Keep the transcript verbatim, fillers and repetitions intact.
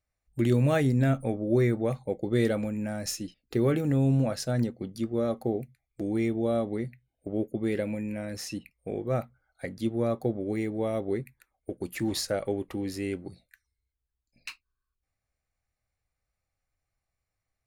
Buli omu ayina obuweebwa okubeera munnansi. Tewali n'omu asaanye kuggyibwako buweebwa bwe obw'okubeera munnansi oba aggyibwako buweebwa bwe okukyusa obutuuze bwe.